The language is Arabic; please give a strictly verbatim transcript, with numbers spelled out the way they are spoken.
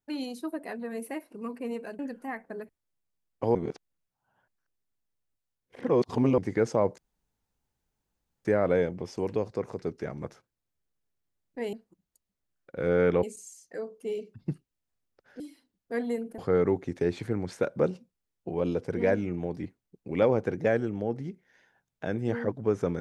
يشوفك قبل ما يسافر، ممكن يبقى البند بتاعك ولا. هو بيبقى لو تخمن، لو انت كده صعبتيها عليا، بس برضه هختار خطيبتي عامة. ايه. أه لو يس اوكي. قولي انت. خيروكي تعيشي في المستقبل ولا ترجعي مم. للماضي، ولو هترجعي للماضي انهي مم. حقبة زمنية